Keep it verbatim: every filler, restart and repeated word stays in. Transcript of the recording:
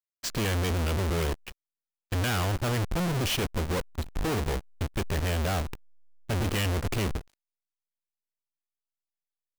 I made another voyage, and now, having plumbeted the ship of what was portable and fit to hand out, I began with the cable.